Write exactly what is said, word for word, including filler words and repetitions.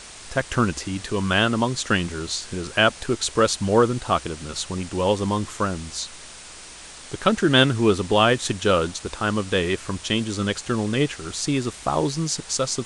Taciturnity to a man among strangers, it is apt to express more than talkativeness when he dwells among friends. The countryman who is obliged to judge the time of day from changes in external nature sees a thousand successive